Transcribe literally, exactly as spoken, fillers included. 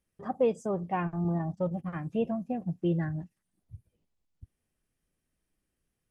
ถ้าไปโซนกลางเมืองโซนสถานที่ท่องเที่ยวของปีนังอะ